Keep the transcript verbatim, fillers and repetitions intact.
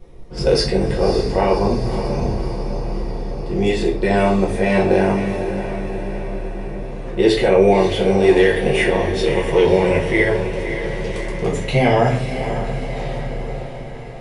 So that's going to cause a problem. The music down, the fan down. It is kind of warm, so I'm going to leave the air conditioner on, so hopefully it won't interfere with the camera.